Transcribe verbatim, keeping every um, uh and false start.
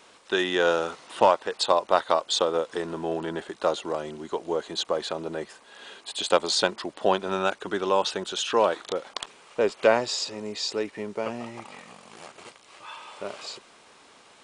the uh, fire pit tarp back up so that in the morning, if it does rain, we've got working space underneath to just have a central point, and then that could be the last thing to strike. But there's Daz in his sleeping bag. That's